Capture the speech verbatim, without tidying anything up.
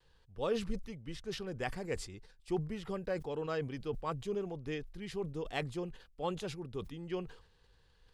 বয়সভিত্তিক বিশ্লেষণে দেখা গেছে, চব্বিশ ঘন্টায় করোনায় মৃত পাঁচজনের মধ্যে ত্রিশোর্ধ্ব একজন, পঞ্চাশোর্ধ্ব তিনজন